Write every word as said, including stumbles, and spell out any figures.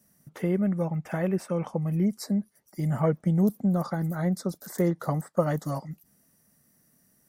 Die Themen waren Teile solcher Milizen, die innerhalb Minuten nach einem Einsatzbefehl kampfbereit waren.